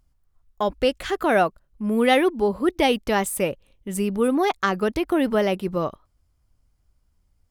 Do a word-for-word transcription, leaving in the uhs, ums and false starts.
অপেক্ষা কৰক, মোৰ আৰু বহুত দায়িত্ব আছে যিবোৰ মই আগতে কৰিব লাগিব।